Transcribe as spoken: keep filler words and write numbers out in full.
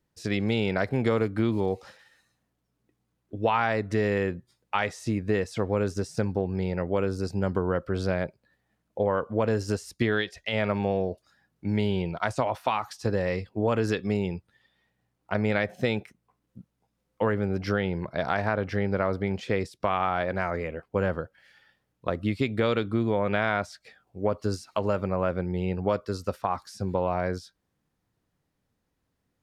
mean? I can go to Google. Why did I see this? Or what does this symbol mean? Or what does this number represent? Or what does the spirit animal mean? I saw a fox today. What does it mean? I mean, I think, or even the dream. I, I had a dream that I was being chased by an alligator, whatever. Like, you could go to Google and ask, what does eleven eleven mean? What does the fox symbolize?